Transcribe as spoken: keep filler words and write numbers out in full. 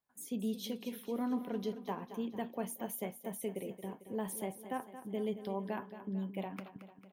Si dice che furono progettati da questa setta segreta, la setta delle Toga Nigra.